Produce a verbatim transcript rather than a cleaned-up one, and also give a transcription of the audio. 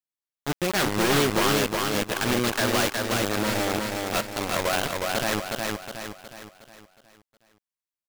I think I really wanted, wanted, I mean, like, I like, I like, I like,